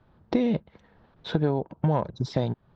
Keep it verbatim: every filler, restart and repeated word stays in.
で、それを、まあ、実際に